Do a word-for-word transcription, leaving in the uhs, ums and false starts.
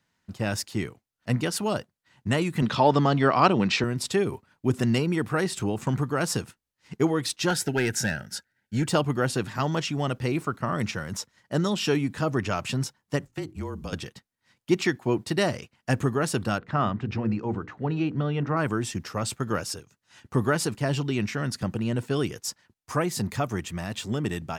Podcast queue. And guess what? Now you can call them on your auto insurance too with the Name Your Price tool from Progressive. It works just the way it sounds. You tell Progressive how much you want to pay for car insurance, and they'll show you coverage options that fit your budget. Get your quote today at Progressive dot com to join the over twenty-eight million drivers who trust Progressive. Progressive Casualty Insurance Company and Affiliates. Price and coverage match limited by